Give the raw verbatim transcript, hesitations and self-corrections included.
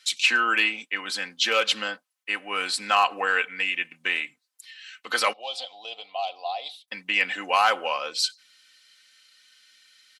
security. It was in judgment. It was not where it needed to be because I wasn't living my life and being who I was.